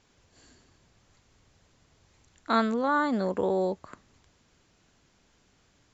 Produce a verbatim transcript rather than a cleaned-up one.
онлайн урок